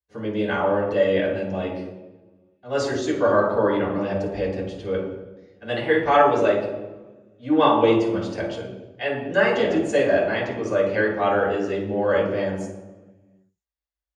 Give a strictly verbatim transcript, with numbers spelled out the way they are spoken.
for maybe an hour a day, and then, like, unless you're super hardcore, you don't really have to pay attention to it. And then Harry Potter was like, you want way too much attention. And Niantic yeah. did say that. Niantic was like, Harry Potter is a more advanced